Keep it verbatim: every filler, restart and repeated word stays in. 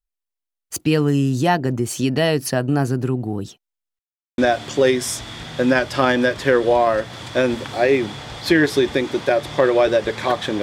Спелые ягоды съедаются одна за другой. That place and that time, that terroir, and I seriously think that that's part of why that decoction